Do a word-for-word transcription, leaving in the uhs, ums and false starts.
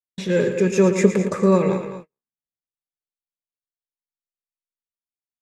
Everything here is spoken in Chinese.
是就只有去补课了。